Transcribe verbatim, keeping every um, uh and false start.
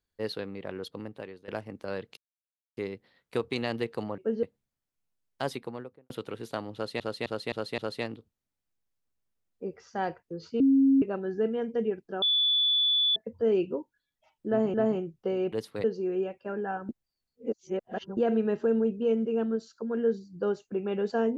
eso, de mirar los comentarios de la gente a ver qué, qué, qué opinan de cómo, Pues yo, así como lo que nosotros estamos haciendo, haciendo, haciendo, haciendo, haciendo. exacto, sí, digamos de mi anterior trabajo que te digo, la, gen- la gente Les fue, pues sí veía que hablábamos, etcétera, y a mí me fue muy bien, digamos, como los dos primeros años.